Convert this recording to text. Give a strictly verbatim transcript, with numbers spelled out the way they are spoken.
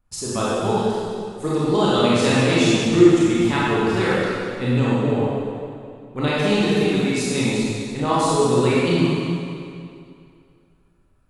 said by the bullet, for the blood on examination proved to be capital claret, and no more. When I came to think of these things, and also of the late England,